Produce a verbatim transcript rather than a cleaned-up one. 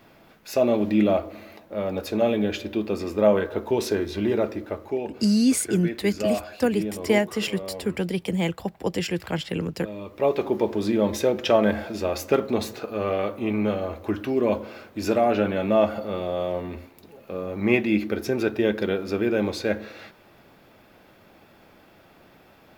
vsa navodila Nationalnega instituttet za zdravje, kako se izolirati, kako... Is, intuit, litt og litt til til slutt turte å drikke en hel kopp, og til slutt kanskje til og med turte. Prav tako pa pozivam vse občane za strpnost in kulturo izražanja na medijih, predvsem za tega, ker zavedajmo se,